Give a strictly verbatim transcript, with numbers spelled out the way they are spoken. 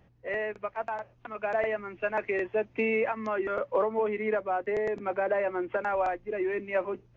baqataa magaalaa Yaman sana keessatti amma Oromoo hiriira baatee magaalaa Yaman sana waajjira U N hojii